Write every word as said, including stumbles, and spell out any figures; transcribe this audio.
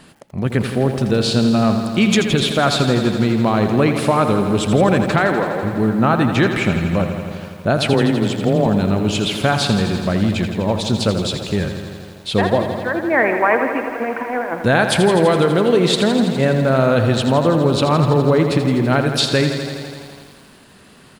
I'm looking forward to this. And uh, Egypt has fascinated me. My late father was born in Cairo. We're not Egyptian, but that's where he was born, and I was just fascinated by Egypt since I was a kid. So that's what, extraordinary. Why was he born in Cairo? That's where well, they're Middle Eastern, and uh, his mother was on her way to the United States.